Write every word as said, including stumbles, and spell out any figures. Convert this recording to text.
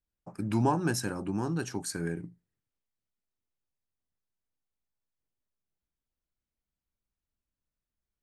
Duman mesela. Duman da çok severim.